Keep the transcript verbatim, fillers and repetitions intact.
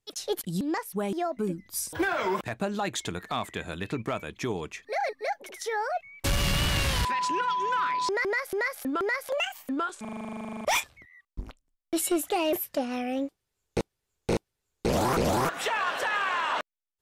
It's, it's, you must wear your boots. No! Peppa likes to look after her little brother, George. Look, look, George. That's not nice! Must, must, must, must, must. This is getting scaring.